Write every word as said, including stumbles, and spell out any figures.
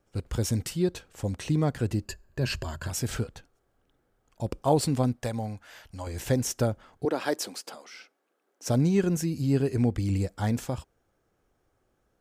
wird präsentiert vom Klimakredit der Sparkasse Fürth. Ob Außenwanddämmung, neue Fenster oder Heizungstausch. Sanieren Sie Ihre Immobilie einfach